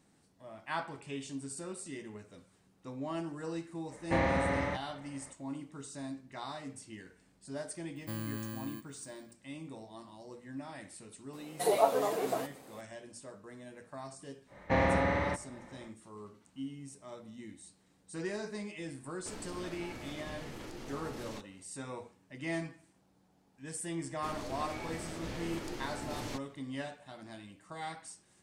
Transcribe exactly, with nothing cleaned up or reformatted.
uh, applications associated with them. The one really cool thing is they have these twenty percent guides here. So that's going to give you your twenty percent angle on all of your knives. So it's really easy to use your knife. Go ahead and start bringing it across it. It's an awesome thing for ease of use. So the other thing is versatility and durability. So again, this thing's gone a lot of places with me. Has not broken yet. Haven't had any cracks.